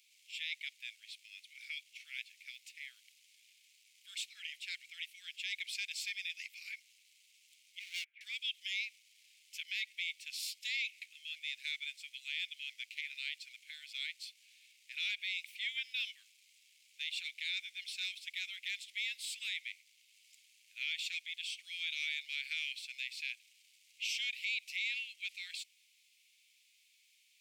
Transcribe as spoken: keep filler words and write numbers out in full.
Jacob then responds, well, how tragic, how terrible. Verse thirty of chapter thirty-four, and Jacob said to Simeon and Levi, you have troubled me to make me to stink among the inhabitants of the land, among the Canaanites and the Perizzites, and I being few in number, they shall gather themselves together against me and slay me, and I shall be destroyed, I and my house. And they said, should he deal with our